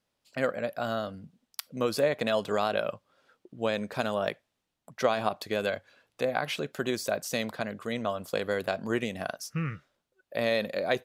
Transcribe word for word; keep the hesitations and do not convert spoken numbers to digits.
um, Mosaic and El Dorado, when kind of like dry hopped together, they actually produce that same kind of green melon flavor that Meridian has. Hmm. And I